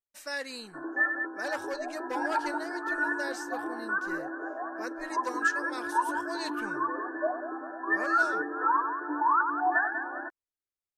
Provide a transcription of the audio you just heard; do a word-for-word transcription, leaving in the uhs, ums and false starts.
آفرین. ولی خودی که با ما که نمیتونین درس بخونین که، باید برید دانشگاه مخصوص خودتون. والا